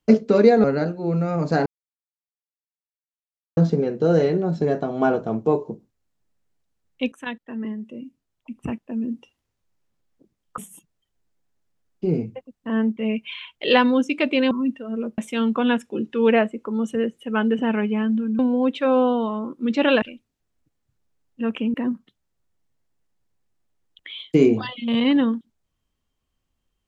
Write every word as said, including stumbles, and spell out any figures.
historia, no era algunos, o sea, el conocimiento de él no sería tan malo tampoco. Exactamente, exactamente. Sí, Interesante. La música tiene mucho relación con las culturas y cómo se, se van desarrollando, ¿no? Mucho, mucha relación. Lo que encanta. sí. Bueno,